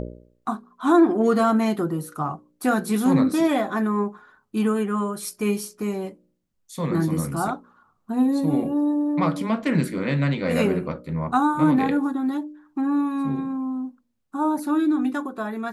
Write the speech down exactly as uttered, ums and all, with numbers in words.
あ、半オーダーメイドですか？じゃあ自そうなんです。分で、あの、いろいろ指定してそうなんです、なんそうなんです。ですか？へそう。まあ決まってるんですけどね、何がえ。え選べるえ。かっていうのは。なああ、なるので、ほどね。うーそう。ん。ああ、そういうの見たことあります。